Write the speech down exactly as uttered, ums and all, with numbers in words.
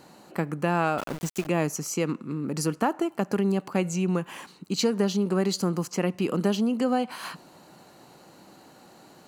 когда достигаются все результаты, которые необходимы, и человек даже не говорит, что он был в терапии, он даже не говорит...